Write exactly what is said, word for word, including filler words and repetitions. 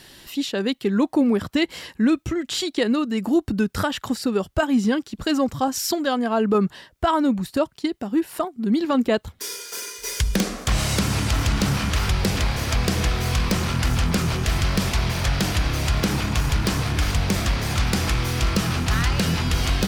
Fiche avec Loco Muerte, le plus chicano des groupes de trash crossover parisien qui présentera son dernier album Parano Booster qui est paru fin deux mille vingt-quatre.